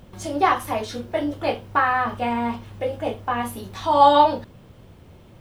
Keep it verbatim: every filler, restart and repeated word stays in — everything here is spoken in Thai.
ฉันอยากใส่ชุดเป็นเกล็ดปลาแกเป็นเกล็ดปลาสีทอง